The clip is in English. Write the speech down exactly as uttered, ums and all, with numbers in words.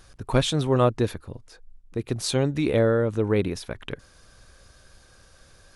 The questions were not difficult. They concerned the error of the radius vector.